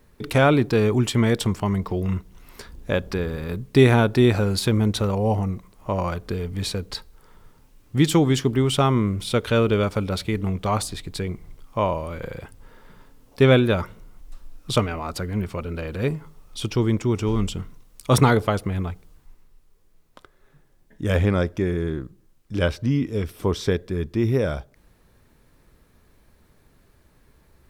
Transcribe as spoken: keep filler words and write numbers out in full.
Et kærligt uh, ultimatum fra min kone, at uh, det her, det havde simpelthen taget overhånd, og at uh, hvis at vi to vi skulle blive sammen, så krævede det i hvert fald, at der skete nogle drastiske ting. Og uh, det valgte jeg, som jeg er meget taknemmelig for den dag i dag. Så tog vi en tur til Odense, og snakkede faktisk med Henrik. Ja, Henrik, øh, lad os lige øh, få sat øh, det her